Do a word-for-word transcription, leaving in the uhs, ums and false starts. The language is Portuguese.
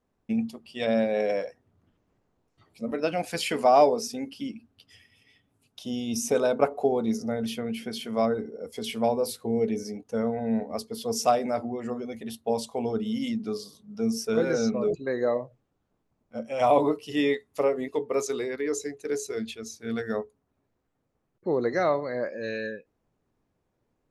que é... que, na verdade, é um festival, assim, que, que celebra cores, né? Eles chamam de festival, festival das cores. Então, as pessoas saem na rua jogando aqueles pós coloridos, dançando. Olha só, que legal. É, é algo que, para mim, como brasileiro, ia ser interessante, ia ser legal. Pô, legal. É, é...